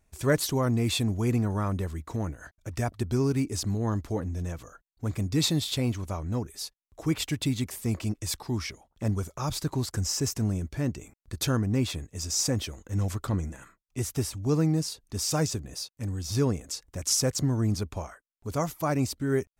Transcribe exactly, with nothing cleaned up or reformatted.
threats to our nation waiting around every corner, adaptability is more important than ever. When conditions change without notice, quick strategic thinking is crucial. And with obstacles consistently impending, determination is essential in overcoming them. It's this willingness, decisiveness, and resilience that sets Marines apart. With our fighting spirit,